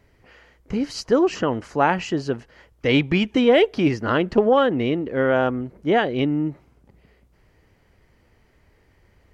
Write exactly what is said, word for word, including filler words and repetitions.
they've still shown flashes of they beat the Yankees nine to one in or um yeah in